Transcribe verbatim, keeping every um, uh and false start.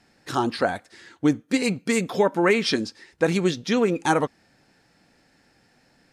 contract with big, big corporations that he was doing out of a